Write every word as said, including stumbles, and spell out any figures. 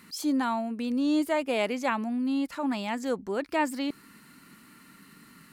चिनआव बेनि जायगायारि जामुंनि थावनाया जोबोद गाज्रि।